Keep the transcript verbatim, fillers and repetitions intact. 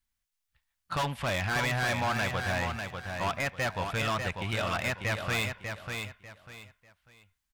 không phẩy hai mươi hai mol này của thầy có ét tê của Phelon, thầy ký hiệu là ét tê phê.